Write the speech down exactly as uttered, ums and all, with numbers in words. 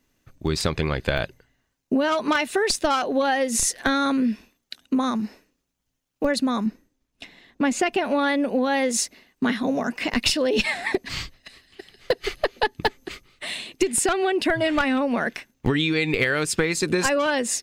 with something like that? Well, my first thought was, um, Mom. Where's Mom? My second one was my homework, actually. Did someone turn in my homework? Were you in aerospace at this? I was.